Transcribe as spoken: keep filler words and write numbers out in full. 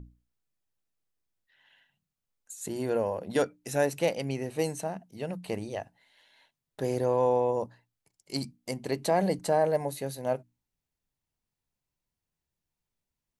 Sí, bro. Yo, ¿sabes qué? En mi defensa, yo no quería, pero y entre charla y charla emocional,